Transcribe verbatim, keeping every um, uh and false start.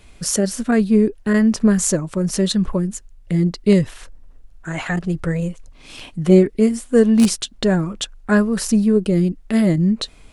will satisfy you and myself on certain points, and if," I hardly breathed, "there is the least doubt, I will see you again, and